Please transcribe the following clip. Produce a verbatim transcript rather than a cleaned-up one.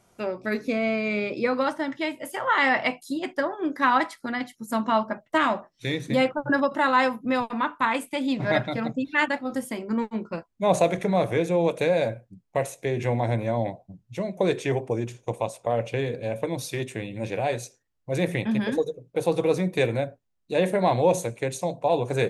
Porque. E eu gosto também porque, sei lá, aqui é tão caótico, né? Tipo, São Paulo, capital. Sim, E sim. aí, quando eu vou pra lá, eu, meu, é uma paz terrível, né? Porque não tem nada acontecendo, nunca. Não, sabe que uma vez eu até participei de uma reunião de um coletivo político que eu faço parte aí, é, foi num sítio em Minas Gerais, mas enfim, tem pessoas, Uhum. pessoas do Brasil inteiro, né? E aí foi uma moça que é de São Paulo, quer dizer,